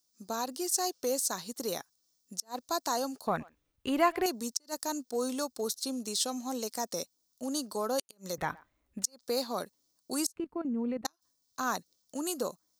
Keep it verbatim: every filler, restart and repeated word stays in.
ᱵᱟᱨᱜᱮᱥᱟᱭ ᱯᱮ ᱥᱟᱹᱦᱤᱛ ᱨᱮᱭᱟᱜ ᱡᱟᱨᱯᱟ ᱛᱟᱭᱚᱢ ᱠᱷᱚᱱ ᱤᱨᱟᱠ ᱨᱮ ᱵᱤᱪᱟᱹᱨ ᱟᱠᱟᱱ ᱯᱳᱭᱞᱳ ᱯᱚᱥᱪᱤᱢ ᱫᱤᱥᱚᱢ ᱦᱚᱲ ᱞᱮᱠᱟᱛᱮ ᱩᱱᱤ ᱜᱚᱲᱚᱭ ᱮᱢ ᱞᱮᱫᱟ ᱡᱮ ᱯᱮ ᱦᱚᱲ ᱩᱭᱤᱥᱠᱤ ᱠᱚ ᱧᱩ ᱞᱮᱫᱟ ᱟᱨ ᱩᱱᱤ ᱫᱚ